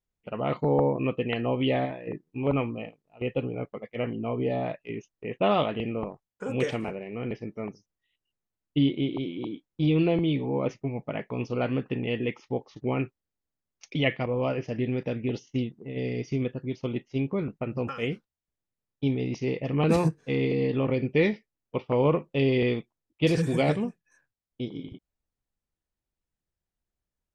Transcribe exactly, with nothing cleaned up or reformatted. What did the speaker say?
trabajo, no tenía novia, eh, bueno, me había terminado con la que era mi novia, este, estaba valiendo Ok. mucha madre, ¿no? En ese entonces. Y, y, y, y un amigo, así como para consolarme, tenía el Xbox One y acababa de salir Metal Gear, Ci- eh, sí, Metal Gear Solid cinco, el Phantom Ah, Pain, y me dice, hermano, eh, lo renté, por favor, eh, ¿quieres jugarlo?